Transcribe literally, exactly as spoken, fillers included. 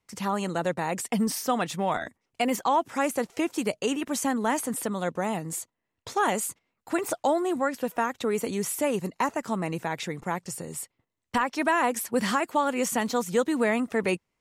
Italian leather bags, and so much more. And is all priced at fifty to eighty percent less than similar brands. Plus, Quince only works with factories that use safe and ethical manufacturing practices. Pack your bags with high-quality essentials you'll be wearing for vacation.